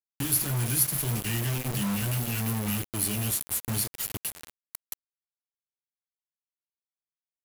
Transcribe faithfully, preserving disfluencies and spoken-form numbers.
Hier ist eine Liste von Regeln, die meiner Meinung nach besonders oft missachtet